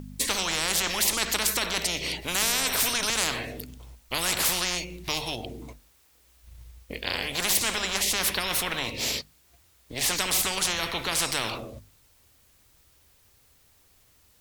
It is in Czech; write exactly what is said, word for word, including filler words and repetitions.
z toho je, že musíme trestat děti ne kvůli lidem, ale kvůli Bohu. Když jsme byli ještě v Kalifornii, když jsem tam sloužil jako kazatel,